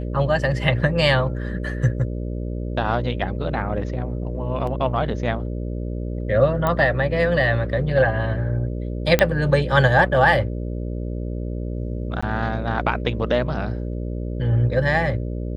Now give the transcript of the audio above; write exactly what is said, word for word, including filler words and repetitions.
Ông có sẵn sàng lắng nghe không? Trời ơi, nhạy cảm cỡ nào để xem, ông ông ông nói thử xem. Kiểu nói về mấy cái vấn đề mà kiểu như là ép vê kép pê, o en ét rồi ấy. À, là bạn tình một đêm á hả? Ừ, kiểu thế.